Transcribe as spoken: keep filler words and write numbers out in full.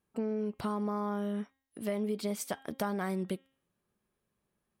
ein paar Mal, wenn wir das dann einen Be-